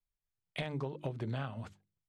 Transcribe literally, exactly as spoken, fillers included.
angle of the mouth